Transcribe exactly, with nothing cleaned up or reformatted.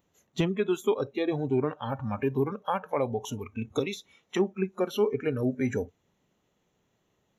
જેમ કે દોસ્તો અત્યારે હું ધોરણ આઠ માટે ધોરણ આઠ વાળા બોક્સ ઉપર ક્લિક કરીશ. જેવું ક્લિક કરશો એટલે નવું પેજ ઓપન